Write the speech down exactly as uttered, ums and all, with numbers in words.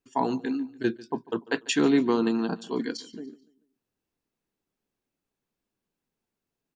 fountain with a perpetually burning natural gas flame.